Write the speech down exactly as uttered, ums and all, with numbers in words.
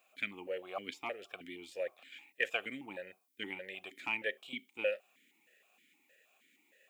kind of the way we always thought it was going to be. It was like, if they're going to win, they're going to need to kind of keep the